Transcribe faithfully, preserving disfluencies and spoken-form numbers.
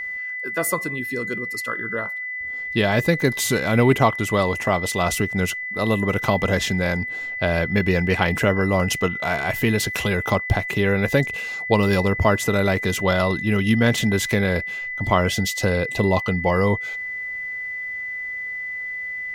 that's something you feel good with to start your draft. Yeah, I think it's, I know we talked as well with Travis last week, and there's a little bit of competition then, uh, maybe in behind Trevor Lawrence, but I, I feel it's a clear-cut pick here. And I think one of the other parts that I like as well, you know, you mentioned this kind of comparisons to, to Luck and Burrow.